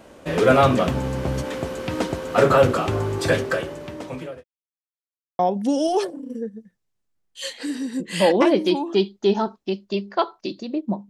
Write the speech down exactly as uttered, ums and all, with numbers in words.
裏ナンバーのアルカアルカ地下いっかいコンピラで아 뭐? 뭐 원래 띠띠띠 띠띠 띠띠 띠띠 뭐